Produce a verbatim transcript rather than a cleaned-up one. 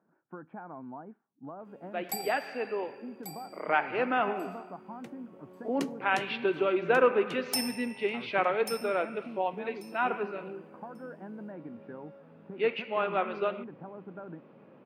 For a chat on life, love and و یسلو رحمه، اون پنج تا جایزه رو به کسی میدیم که این شرایط رو دارد به فامیلش سر بزنه. یک ماه رمضان